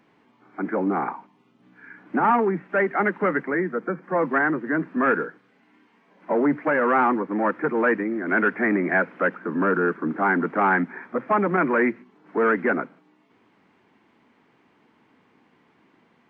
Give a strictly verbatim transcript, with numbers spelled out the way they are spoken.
Until now. Now we state unequivocally that this program is against murder. Oh, we play around with the more titillating and entertaining aspects of murder from time to time, but fundamentally, we're against it.